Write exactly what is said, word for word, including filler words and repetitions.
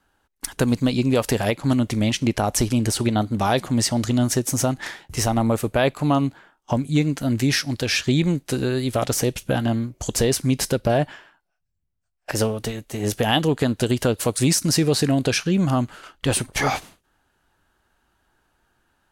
damit wir irgendwie auf die Reihe kommen und die Menschen, die tatsächlich in der sogenannten Wahlkommission drinnen sitzen sind, die sind einmal vorbeikommen, haben irgendeinen Wisch unterschrieben. Ich war da selbst bei einem Prozess mit dabei. Also das ist beeindruckend. Der Richter hat gefragt, wissen Sie, was Sie da unterschrieben haben? Der sagt, ja,